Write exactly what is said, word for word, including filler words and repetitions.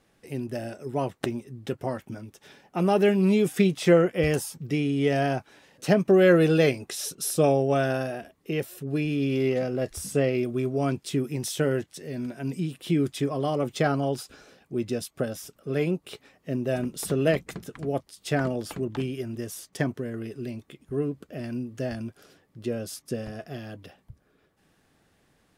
in the routing department. Another new feature is the uh, temporary links. So uh, if we, uh, let's say we want to insert in an E Q to a lot of channels, we just press link and then select what channels will be in this temporary link group, and then just uh, add